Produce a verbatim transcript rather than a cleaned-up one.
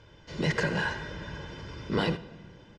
Miquella, my